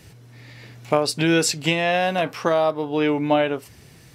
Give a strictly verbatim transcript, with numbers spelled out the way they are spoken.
If I was to do this again, I probably might have